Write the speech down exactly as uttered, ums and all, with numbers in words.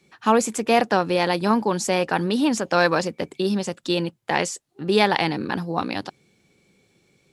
Haluaisitko kertoa vielä jonkun seikan, mihin sä toivoisit, että ihmiset kiinnittäisi vielä enemmän huomiota?